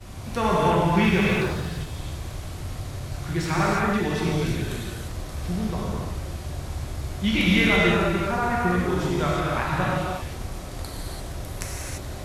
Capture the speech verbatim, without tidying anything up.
이따가 너무 그 얘기하는 거야. 그게 사람의 편지 원칙이 뭐예요? 부분도 안 나. 이게 이해가 되는 게 사람의 편지 원칙이라는 게 아니다.